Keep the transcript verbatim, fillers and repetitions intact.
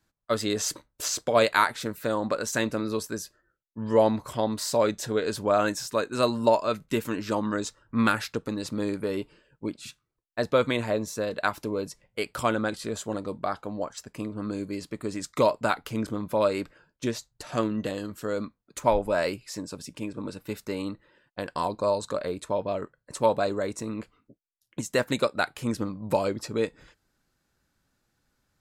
obviously a spy action film, but at the same time there's also this rom-com side to it as well. And it's just like there's a lot of different genres mashed up in this movie, which, as both me and Hayden said afterwards, it kind of makes you just want to go back and watch the Kingsman movies, because it's got that Kingsman vibe, just toned down for a twelve A, since obviously Kingsman was a fifteen and Argyle's got a twelve A rating. It's definitely got that Kingsman vibe to it.